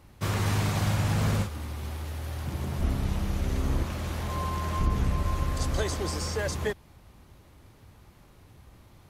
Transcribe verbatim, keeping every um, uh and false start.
This place was a cesspit.